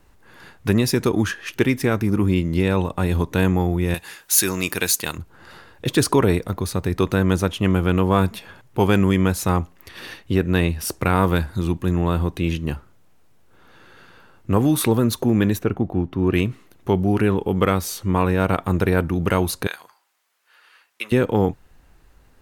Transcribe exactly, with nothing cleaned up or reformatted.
Dnes je to už štyridsiaty druhý diel a jeho témou je silný kresťan. Ešte skorej, ako sa tejto téme začneme venovať, povenujme sa jednej správe z uplynulého týždňa. Novú slovenskú ministerku kultúry pobúril obraz maliara Andreja Dúbravského. Ide o